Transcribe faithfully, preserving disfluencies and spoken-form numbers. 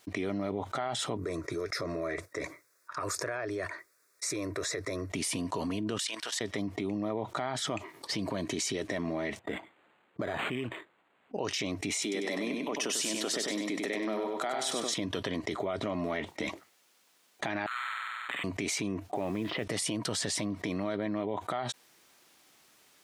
veintidós nuevos casos, veintiocho muertes. Australia, ciento setenta y cinco mil doscientos setenta y uno nuevos casos, cincuenta y siete muertes. Brasil, ochenta y siete mil ochocientos setenta y tres nuevos casos, ciento treinta y cuatro muertes. Canadá, veinticinco mil setecientos sesenta y nueve nuevos casos,